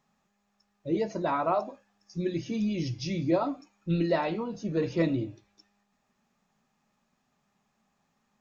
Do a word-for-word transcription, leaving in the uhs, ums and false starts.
Ay at leεṛaḍ temlek-iyi Jeǧǧiga mm leεyun tiberkanin.